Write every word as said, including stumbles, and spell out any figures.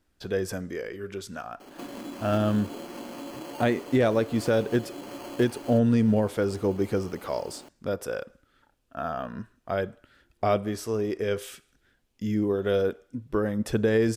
today's N B A. You're just not. Um, I yeah, like you said, it's it's only more physical because of the calls. That's it. Um, I obviously if you were to bring today's